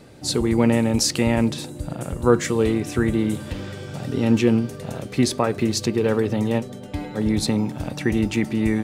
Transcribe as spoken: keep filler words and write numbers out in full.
So we went in and scanned uh, virtually three D uh, the engine uh, piece by piece to get everything in. We're using uh, three D G P Us.